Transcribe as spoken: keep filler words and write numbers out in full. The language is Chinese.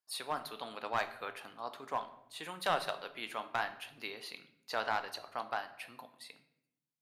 其腕足动物的外壳呈凹凸状，其中较小的臂状瓣呈蝶形，较大的角状瓣呈拱形。